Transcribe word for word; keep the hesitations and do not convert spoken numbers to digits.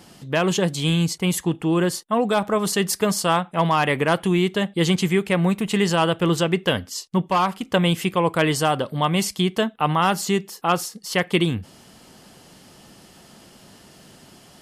belos jardins, tem esculturas, é um lugar para você descansar, é uma área gratuita e a gente viu que é muito utilizada pelos habitantes. No parque também fica localizada uma mesquita, a Masjid as-Shakirin.